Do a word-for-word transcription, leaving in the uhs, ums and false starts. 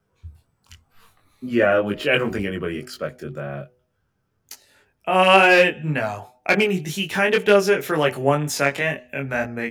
Yeah, which I don't think anybody expected that. Uh, no. I mean, he, he kind of does it for like one second, and then they